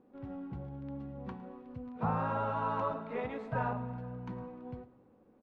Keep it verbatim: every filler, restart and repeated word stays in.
How can you stop